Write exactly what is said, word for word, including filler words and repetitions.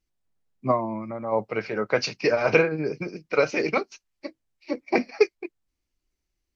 No, no, no, prefiero cachetear traseros.